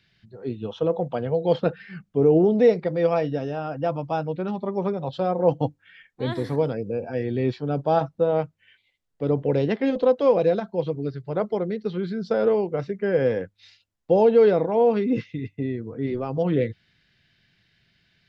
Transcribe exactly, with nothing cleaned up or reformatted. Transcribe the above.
Yo- y yo se lo acompañé con cosas, pero hubo un día en que me dijo, ay, ya, ya, ya, papá, no tienes otra cosa que no sea arroz. Entonces, bueno, ahí, le- ahí le hice una pasta, pero por ella es que yo trato de variar las cosas, porque si fuera por mí, te soy sincero, casi que pollo y arroz y, y, y vamos bien.